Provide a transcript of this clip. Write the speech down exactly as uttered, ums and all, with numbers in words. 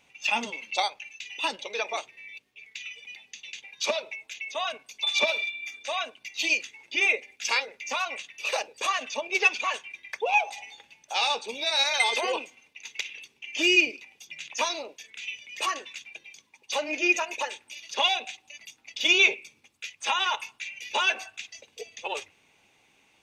장장 판 정대장판 전 전 전 전 기 기 장 장 판 판 정기장판 아 좋네 아 전 기 장 판 전기장판 전 기 자 판 잠깐만